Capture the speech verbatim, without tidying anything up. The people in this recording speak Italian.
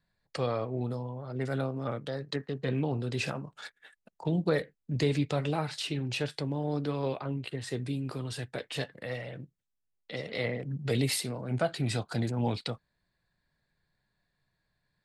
uno a livello de- de- de- del mondo, diciamo. Comunque devi parlarci in un certo modo, anche se vincono, se per- cioè, è, è- è bellissimo. Infatti mi sono accanito molto.